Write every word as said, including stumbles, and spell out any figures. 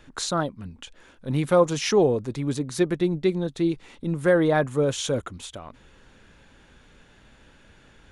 excitement, and he felt assured that he was exhibiting dignity in very adverse circumstances.